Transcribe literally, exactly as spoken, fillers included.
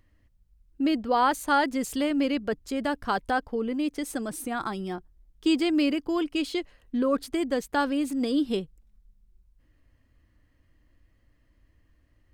में दुआस हा जिसलै मेरे बच्चे दा खाता खोह्लने च समस्यां आइयां की जे मेरे कोल किश लोड़चदे दस्तावेज नेईं हे।